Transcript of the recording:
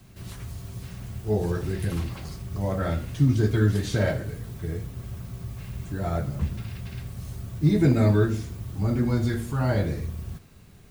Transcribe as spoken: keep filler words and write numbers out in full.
Or they can go out on Tuesday, Thursday, Saturday, okay? If you're odd numbers. Even numbers, Monday, Wednesday, Friday.